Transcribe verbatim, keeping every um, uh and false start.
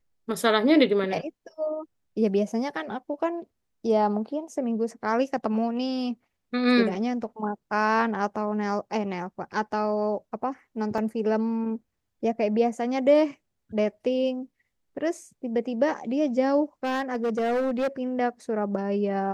Masalahnya ada di mana? Ya itu. Ya biasanya kan aku kan ya mungkin seminggu sekali ketemu nih. Hmm. Setidaknya untuk makan atau nel eh nelpon atau apa nonton film ya kayak biasanya deh dating. Terus tiba-tiba dia jauh kan, agak jauh dia pindah ke Surabaya.